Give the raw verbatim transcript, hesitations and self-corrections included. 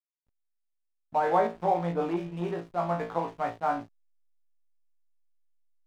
My wife told me the league needed someone to coach my son.